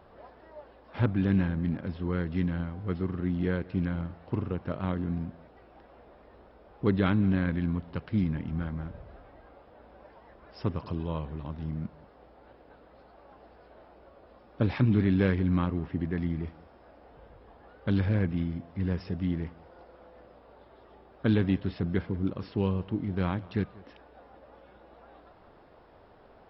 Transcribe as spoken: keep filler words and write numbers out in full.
هب لنا من أزواجنا وذرياتنا قرة أعين واجعلنا للمتقين إماما. صدق الله العظيم. الحمد لله المعروف بدليله، الهادي إلى سبيله، الذي تسبحه الأصوات إذا عجت،